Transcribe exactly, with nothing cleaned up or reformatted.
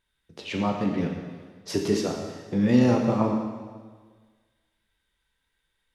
Je me rappelle bien. C'était ça. Mais apparemment,